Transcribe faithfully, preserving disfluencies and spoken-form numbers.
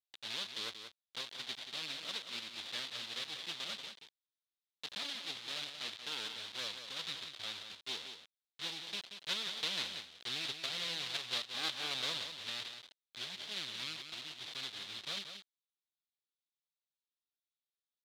and work for it, so she could spend the other eighty percent on whatever she wanted. The comment was one I'd heard and read dozens of times before, yet it took understanding for me to finally have that aha moment and ask, do you actually need eighty percent of your income?